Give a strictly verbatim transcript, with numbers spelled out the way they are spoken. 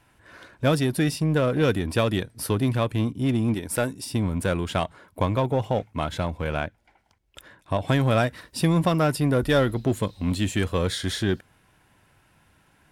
了解最新的热点焦点，锁定调频一零一点三，新闻在路上。广告过后马上回来。好，欢迎回来。新闻放大镜的第二个部分，我们继续和时事